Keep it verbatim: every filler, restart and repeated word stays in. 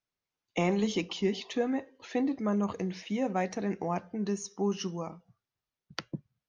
Ähnliche Kirchtürme findet man noch in vier weiteren Orten des Baugeois.